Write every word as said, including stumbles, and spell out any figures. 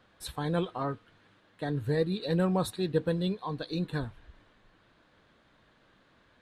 This final arc can vary enormously depending on the inker.